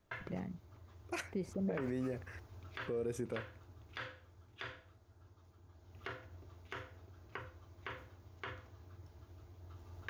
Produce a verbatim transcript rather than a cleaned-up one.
Cumpleaños. Ay, niña. Pobrecita.